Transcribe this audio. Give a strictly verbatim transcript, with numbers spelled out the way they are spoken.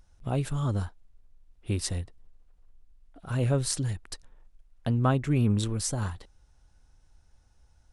"My father," he said, "I have slept, and my dreams were sad.